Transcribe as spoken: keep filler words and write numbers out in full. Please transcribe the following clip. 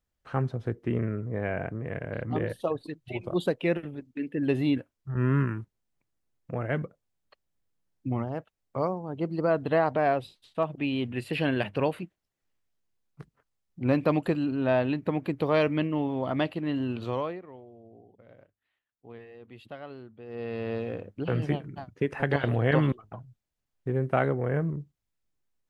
خمسة وستين يعني ب- خمسة وستين بوصة. بوصة كيرف بنت اللذينة. امم مرعبة. مرعب. اه هجيب لي بقى دراع بقى يا صاحبي، بلاي ستيشن الاحترافي، اللي انت ممكن اللي انت ممكن تغير منه اماكن الزراير و... وبيشتغل ب لا أنت نسيت لا نسيت لا حاجة تحفة مهمة. تحفة. نسيت انت حاجة مهمة.